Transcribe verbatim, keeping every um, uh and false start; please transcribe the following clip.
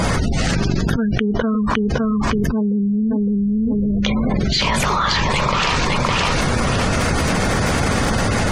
For people, people, people, she has a lot of nicknames.